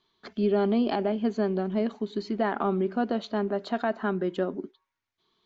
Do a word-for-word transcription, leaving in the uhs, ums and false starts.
سختگیرانهای علیه زندانهای خصوصی در امریکا داشتند و چقدر هم بجا بود.